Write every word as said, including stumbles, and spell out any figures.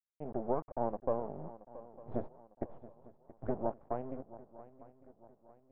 to work on a phone, just, it's good luck finding